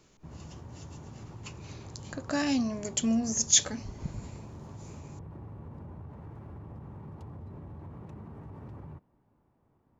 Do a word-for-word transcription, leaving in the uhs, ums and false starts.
какая нибудь музычка